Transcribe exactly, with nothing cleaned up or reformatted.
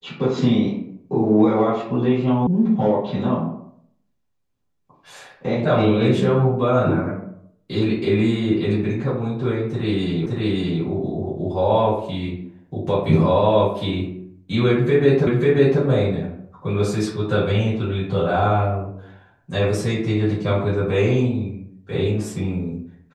Tipo assim, o, eu acho que o Legião é um rock, não? É, Então, o Legião é, Urbana, ele, ele, ele brinca muito entre, entre o, o o rock, o pop rock e o M P B, tam- M P B também, né? Quando você escuta Vento no Litoral, né, você entende ali que é uma coisa bem, bem, assim,